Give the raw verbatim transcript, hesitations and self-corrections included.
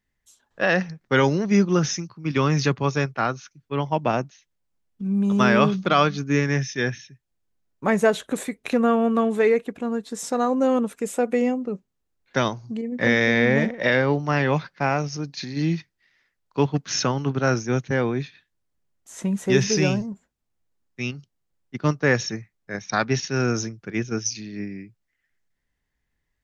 É, foram um vírgula cinco milhões de aposentados que foram roubados. A maior Meu. fraude do I N S S. Mas acho que, eu fico, que não, não veio aqui para noticicional, não. Eu não fiquei sabendo. Então, Ninguém me contou ainda. é, é o maior caso de corrupção no Brasil até hoje. Sim, E seis assim, bilhões. sim, o que acontece? É, sabe essas empresas de